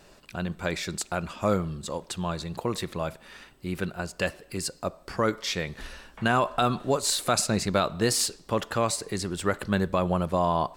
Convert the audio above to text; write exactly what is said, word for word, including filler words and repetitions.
and in patients and homes, optimizing quality of life even as death is approaching. Now, um, what's fascinating about this podcast is it was recommended by one of our